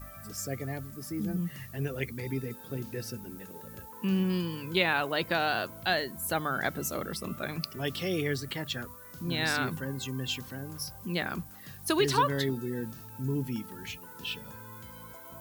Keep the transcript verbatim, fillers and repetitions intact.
the second half of the season, mm-hmm. and that like maybe they played this in the middle of it. Mm, yeah, like a, a summer episode or something. Like, hey, here's a catch up. You yeah. see your friends, you miss your friends. Yeah. So we here's talked. a very weird movie version of the show.